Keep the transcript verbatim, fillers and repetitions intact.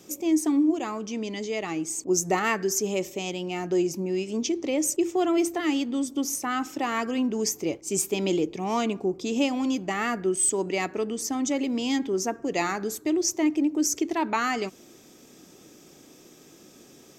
Extensão Rural de Minas Gerais. Os dados se referem a dois mil e vinte e três e foram extraídos do Safra Agroindústria, sistema eletrônico que reúne dados sobre a produção de alimentos apurados pelos técnicos que trabalham